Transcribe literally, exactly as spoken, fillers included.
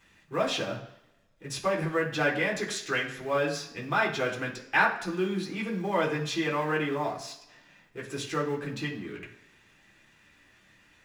Russia, in spite of her gigantic strength, was, in my judgment, apt to lose even more than she had already lost, if the struggle continued.